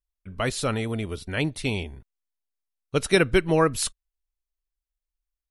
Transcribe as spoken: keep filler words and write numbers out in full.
by Sonny when he was nineteen. Let's get a bit more obscure.